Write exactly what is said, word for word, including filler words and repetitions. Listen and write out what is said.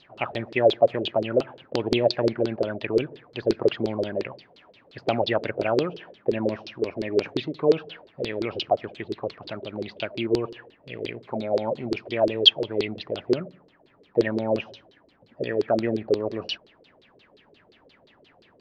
Agencia Espacial Española podría estar implementada en Teruel desde el próximo uno de enero. Estamos ya preparados, tenemos los medios físicos, eh, los espacios físicos, pues, tanto administrativos eh, como industriales o de investigación. Tenemos eh, también todos los